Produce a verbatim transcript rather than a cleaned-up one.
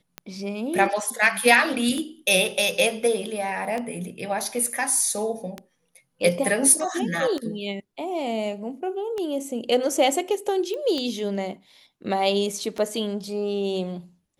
Pra Gente, mostrar que ali é, é, é dele, é a área dele. Eu acho que esse cachorro ele é tem algum transtornado. probleminha. É, algum probleminha, assim. Eu não sei essa questão de mijo, né? Mas, tipo assim, de